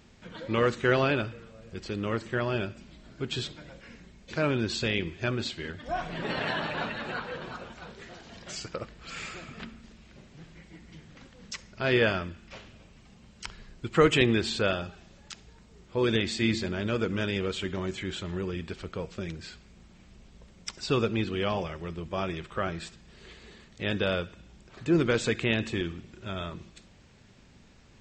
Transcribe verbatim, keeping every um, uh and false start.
North Carolina. It's in North Carolina, which is kind of in the same hemisphere. So, I um, was approaching this uh, holiday season. I know that many of us are going through some really difficult things. So that means we all are. We're the body of Christ. And uh, doing the best I can to um,